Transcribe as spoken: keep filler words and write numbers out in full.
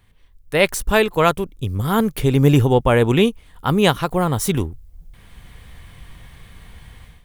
Tax file কৰাটোত ইমান খেলিমেলি হ'ব পাৰে বুলি আমি আশা কৰা নাছিলোঁ!